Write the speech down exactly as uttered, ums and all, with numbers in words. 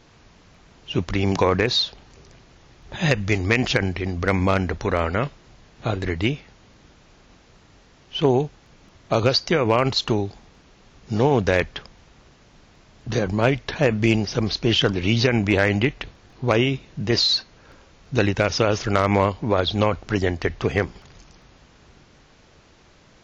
Supreme Goddess, have been mentioned in Brahmanda Purana already. So, Agastya wants to know that there might have been some special reason behind it, why this Lalita Sahasranama was not presented to him.